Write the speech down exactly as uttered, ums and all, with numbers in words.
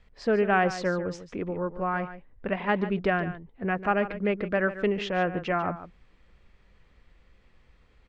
So did I, sir, was the feeble reply, but it had to be done, and I thought I could make a better finish out of the job.